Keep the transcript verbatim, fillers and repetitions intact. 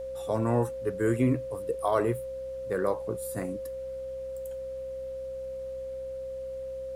honors the Virgin of the Olive, the local saint.